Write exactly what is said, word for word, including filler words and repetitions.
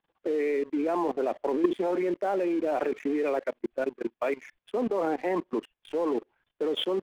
eh, digamos, de las provincias orientales ir a residir a la capital del país. Son dos ejemplos solo, pero son